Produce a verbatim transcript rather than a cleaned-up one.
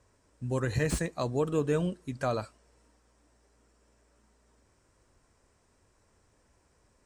Borghese a bordo de un Itala.